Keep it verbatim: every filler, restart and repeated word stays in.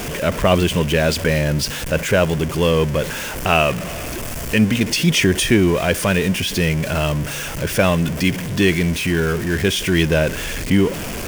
improvisational jazz bands that traveled the globe, but uh, and being a teacher too, I find it interesting. Um, I found a deep dig into your, your history that you